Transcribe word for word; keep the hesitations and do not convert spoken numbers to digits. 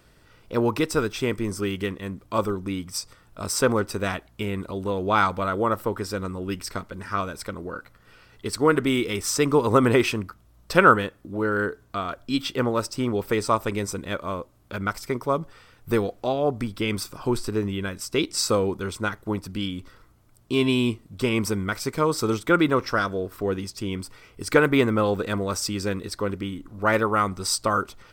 And we'll get to the Champions League and, and other leagues uh, similar to that in a little while, but I want to focus in on the Leagues Cup and how that's going to work. It's going to be a single elimination tournament where uh, each M L S team will face off against an, uh, a Mexican club. They will all be games hosted in the United States, so there's not going to be any games in Mexico, so there's going to be no travel for these teams. It's going to be in the middle of the M L S season. It's going to be right around the start